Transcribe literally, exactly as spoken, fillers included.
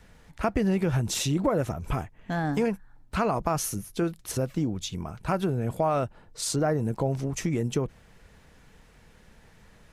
他变成一个很奇怪的反派。嗯，因为他老爸死就是死在第五集嘛，他就等于花了十来年的功夫去研究